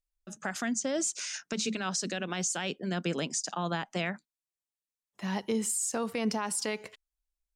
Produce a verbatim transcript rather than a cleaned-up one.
preferences, but you can also go to my site and there'll be links to all that there. That is so fantastic.